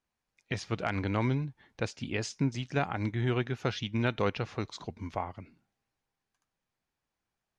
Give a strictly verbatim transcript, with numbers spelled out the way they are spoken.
Es wird angenommen, dass die ersten Siedler Angehörige verschiedener deutscher Volksgruppen waren.